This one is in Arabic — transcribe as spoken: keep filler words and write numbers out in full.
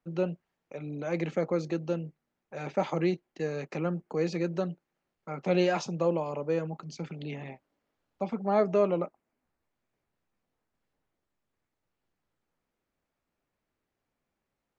جدا، الاجر فيها كويس جدا، آه، فيها حريه آه، كلام كويسه جدا. فبالتالي هي احسن دوله عربيه ممكن تسافر ليها يعني. تتفق معايا في ده ولا لا؟